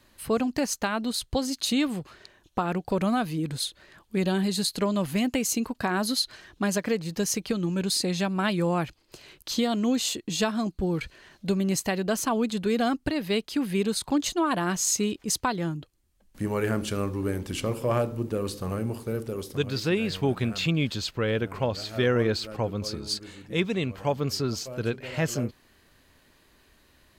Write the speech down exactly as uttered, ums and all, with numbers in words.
foram testados positivo para o coronavírus. O Irã registrou noventa e cinco casos, mas acredita-se que o número seja maior. Kianush Jahanpour, do Ministério da Saúde do Irã, prevê que o vírus continuará se espalhando. The disease will continue to spread across various provinces, even in provinces that it hasn't